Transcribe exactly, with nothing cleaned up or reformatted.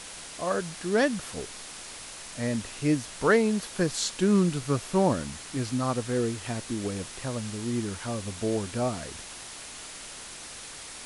are dreadful, and his brains festooned the thorn is not a very happy way of telling the reader how the boar died.